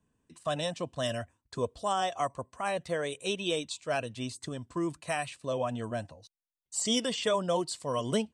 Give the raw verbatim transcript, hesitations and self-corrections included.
Financial planner to apply our proprietary eighty-eight strategies to improve cash flow on your rentals. See the show notes for a link